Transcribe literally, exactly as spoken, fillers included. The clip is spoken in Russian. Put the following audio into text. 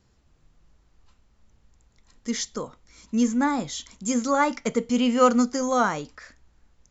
ты что не знаешь дизлайк это перевернутый лайк